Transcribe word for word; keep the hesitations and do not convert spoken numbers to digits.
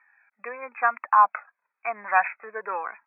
Dunya jumped up and rushed to the door.